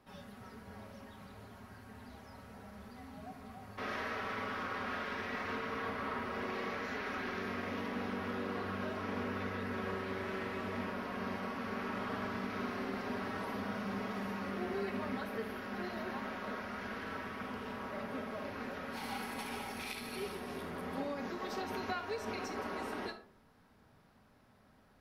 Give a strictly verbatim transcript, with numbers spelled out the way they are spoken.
Ой, думаю, сейчас туда выскочить.